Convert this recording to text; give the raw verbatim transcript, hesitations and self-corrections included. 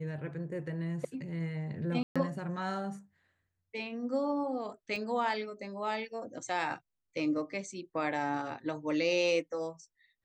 y de repente tenés, eh, los tenés Tengo, armados. tengo, tengo algo, tengo algo, o sea, tengo que sí para los boletos,